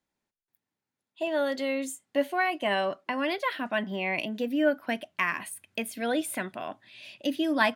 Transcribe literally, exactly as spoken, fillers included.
Hey villagers! Before I go, I wanted to hop on here and give you a quick ask. It's really simple. If you like